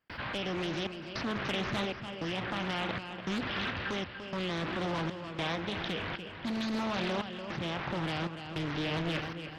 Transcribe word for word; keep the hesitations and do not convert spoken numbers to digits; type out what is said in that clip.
pero me lleva sorpresa de que voy a pagar y pues con la probabilidad de que el mismo valor sea cobrado el día viernes.